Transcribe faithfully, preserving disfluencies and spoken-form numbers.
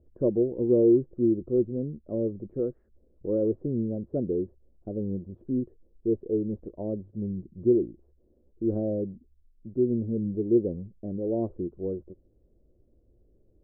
trouble arose through the clergyman of the church where I was singing on Sundays, having a dispute with a Mister Osmond Gillies, who had given him the living, and the lawsuit was